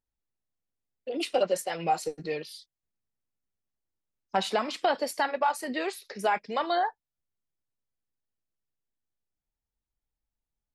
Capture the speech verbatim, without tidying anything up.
Kızarmış patatesten mi bahsediyoruz? Haşlanmış patatesten mi bahsediyoruz? Kızartma mı?